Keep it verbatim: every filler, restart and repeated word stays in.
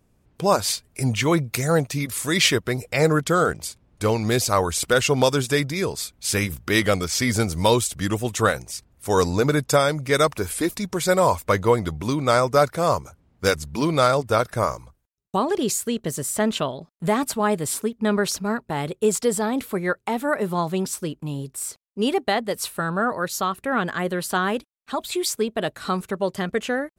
Plus, enjoy guaranteed free shipping and returns. Don't miss our special Mother's Day deals. Save big on the season's most beautiful trends. For a limited time, get up to fifty percent off by going to Blue Nile dot com. That's Blue Nile dot com. Quality sleep is essential. That's why the Sleep Number Smart Bed is designed for your ever-evolving sleep needs. Need a bed that's firmer or softer on either side? Helps you sleep at a comfortable temperature?